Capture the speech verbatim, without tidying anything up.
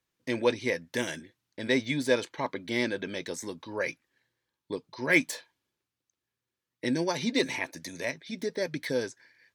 in what he had done. And they used that as propaganda to make us look great. Look great. And you know what? He didn't have to do that. He did that because